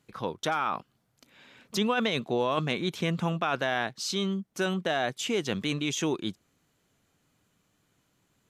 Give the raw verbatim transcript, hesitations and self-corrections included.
口罩。尽管美国每一天通报的新增的确诊病例数已